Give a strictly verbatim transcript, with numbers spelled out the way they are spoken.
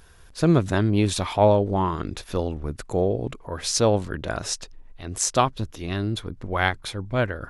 Some of them used a hollow wand filled with gold or silver dust and stopped at the ends with wax or butter.